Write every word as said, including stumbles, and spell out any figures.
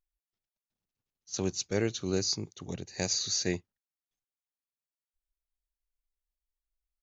So it's better to listen to what it has to say.